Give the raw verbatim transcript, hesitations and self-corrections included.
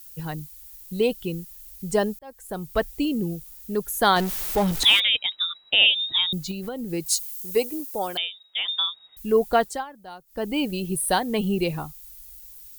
ਹਨ, ਲੇਕਿਨ ਜਨਤਕ ਸੰਪਤੀ ਨੂੰ ਨੁਕਸਾਨ ਪਹੁੰਚਾਉਣਾ ਜੀਵਨ ਵਿੱਚ ਵਿਘਨ ਪਾਉਣਾ ਲੋਕਾਚਾਰ ਦਾ ਕਦੇ ਵੀ ਹਿੱਸਾ ਨਹੀਂ ਰਿਹਾ।